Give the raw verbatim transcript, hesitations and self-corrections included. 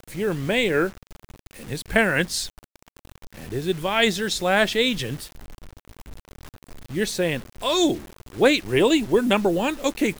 if you're Mayer and his parents and his advisor slash agent, you're saying, oh, wait, really? We're number one? Okay,